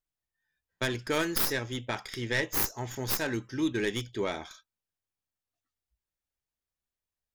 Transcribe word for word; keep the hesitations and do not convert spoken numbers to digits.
Falcon, servi par Krivets, enfonça le clou de la victoire.